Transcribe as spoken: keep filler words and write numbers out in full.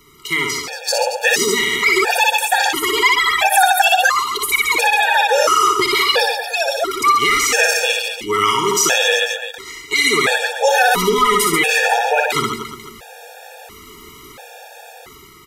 We're all excited. Anyway, we'll have more information on what